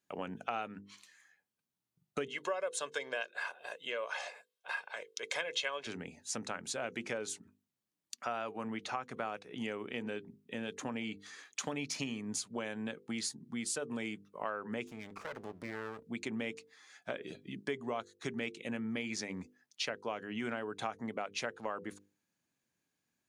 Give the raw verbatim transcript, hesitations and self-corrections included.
that one. Um, but you brought up something that, you know, I, it kind of challenges me sometimes uh, because uh, when we talk about, you know, in the in the twenty, twenty teens, when we we suddenly are making incredible beer, we can make uh, Big Rock could make an amazing Czech lager. You and I were talking about Czechvar before.